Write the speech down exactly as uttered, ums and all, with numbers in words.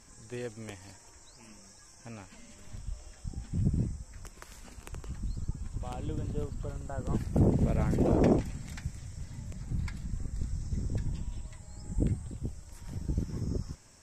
देव में है, है ना। बालू गंजे परांडा गाँव परांडा